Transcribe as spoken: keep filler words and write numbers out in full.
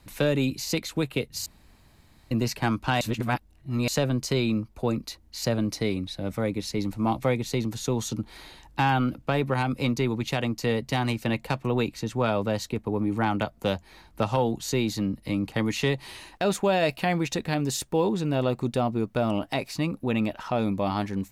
thirty-six wickets in this campaign, seventeen point one seven, so a very good season for Mark, very good season for Sawson and Babraham. Indeed, we'll be chatting to Dan Heath in a couple of weeks as well, their skipper, when we round up the, the whole season in Cambridgeshire. Elsewhere, Cambridge took home the spoils in their local derby with Burnell and Exning, winning at home by one hundred